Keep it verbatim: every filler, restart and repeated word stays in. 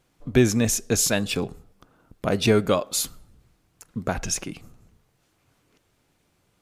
Business Essential by Joe Gotts, Battersky.